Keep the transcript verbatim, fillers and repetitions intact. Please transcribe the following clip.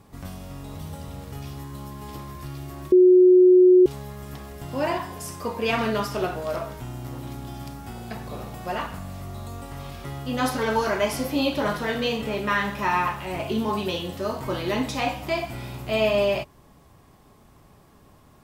Ora scopriamo il nostro lavoro. Eccolo, voilà. Il nostro lavoro adesso è finito, naturalmente manca eh, il movimento con le lancette. Eh,